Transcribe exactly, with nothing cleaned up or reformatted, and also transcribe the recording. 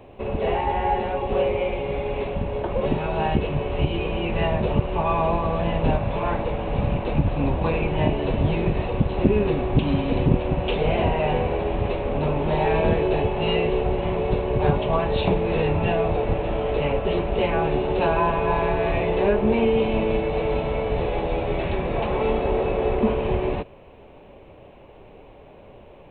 that way. Now I can see that we're falling apart from the way that it used to be. Yeah, no matter the distance, I want you to know that deep down inside of me,